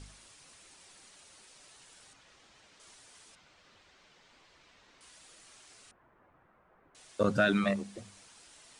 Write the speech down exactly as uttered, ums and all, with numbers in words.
Totalmente.